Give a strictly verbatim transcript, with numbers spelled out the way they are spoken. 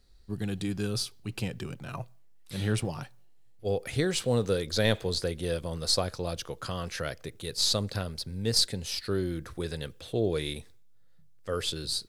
we're going to do this. We can't do it now. And here's why. Well, here's one of the examples they give on the psychological contract that gets sometimes misconstrued with an employee versus